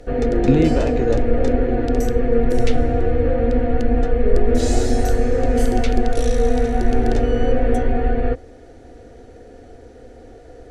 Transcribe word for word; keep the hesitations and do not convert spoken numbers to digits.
ليه بقى كده؟